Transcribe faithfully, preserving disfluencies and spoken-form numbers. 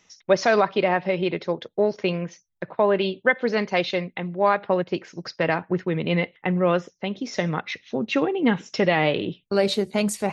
We're so lucky to have her here to talk to all things equality, representation, and why politics looks better with women in it. And Ros, thank you so much for joining us today. Alicia, thanks for